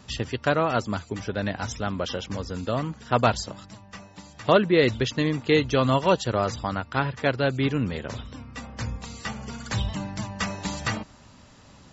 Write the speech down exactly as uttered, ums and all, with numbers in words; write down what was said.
شفیقه را از محکوم شدن اسلم به شش ماه زندان خبر ساخت. حال بیایید بشنویم که جان آقا چرا از خانه قهر کرده بیرون می رود.